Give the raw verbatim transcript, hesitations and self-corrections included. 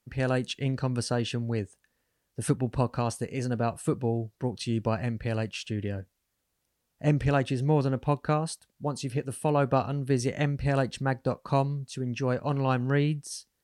P L H in Conversation With, the football podcast that isn't about football, brought to you by M P L H Studio. M P L H is more than a podcast. Once you've hit the follow button, visit m p l h mag dot com to enjoy online reads,